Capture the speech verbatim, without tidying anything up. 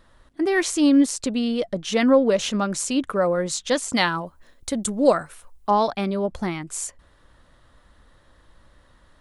And there seems to be a general wish among seed growers just now to dwarf all annual plants.